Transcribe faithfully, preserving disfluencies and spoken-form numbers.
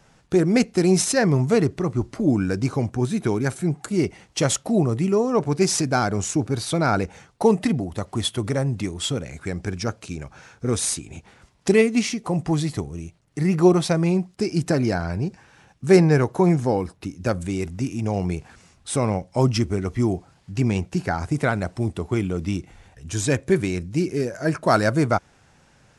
per mettere insieme un vero e proprio pool di compositori affinché ciascuno di loro potesse dare un suo personale contributo a questo grandioso requiem per Gioacchino Rossini. tredici compositori rigorosamente italiani vennero coinvolti da Verdi. I nomi sono oggi per lo più dimenticati, tranne appunto quello di Giuseppe Verdi, eh, al quale aveva